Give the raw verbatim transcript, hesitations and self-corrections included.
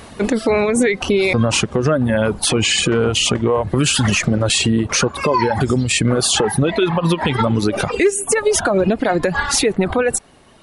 typu muzyki. To nasze korzenie, coś, z czego wyszliśmy nasi przodkowie, tego musimy strzec. No i to jest bardzo piękna muzyka. Jest zjawiskowy, naprawdę. Świetnie, polecam.